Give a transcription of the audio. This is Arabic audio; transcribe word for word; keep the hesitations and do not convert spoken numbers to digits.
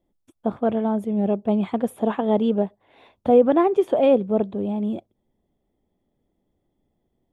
استغفر الله العظيم يا رب، يعني حاجة الصراحة غريبة. طيب انا عندي سؤال برضو يعني.